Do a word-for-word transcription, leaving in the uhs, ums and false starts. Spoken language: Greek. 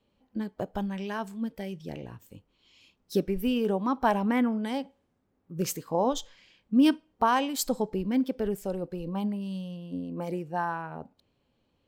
να επαναλάβουμε τα ίδια λάθη. Και επειδή οι Ρωμά παραμένουν, δυστυχώς, μία πάλι στοχοποιημένη και περιθωριοποιημένη μερίδα